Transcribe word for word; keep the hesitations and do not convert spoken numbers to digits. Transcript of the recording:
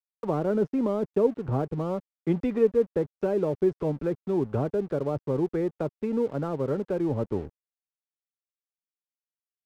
વારાણસીમાં ચૌકઘાટમાં integrated textile office કોમ્પ્લેક્સનું ઉદ્ઘાટન કરવા સ્વરૂપે તકતીનું અનાવરણ કર્યું હતું.